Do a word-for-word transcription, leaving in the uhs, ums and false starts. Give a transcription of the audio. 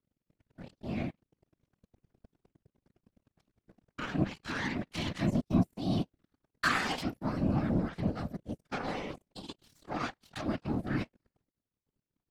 right here. And um, and as you can see, I am falling more and more in love with these colors. Each swatch I went over it